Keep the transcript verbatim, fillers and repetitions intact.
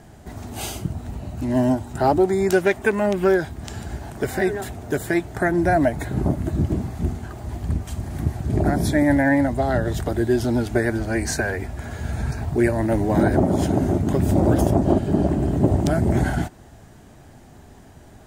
Yeah, probably the victim of the the fake the fake pandemic. Not saying there ain't a virus, but it isn't as bad as they say. We all know why it was put forth. But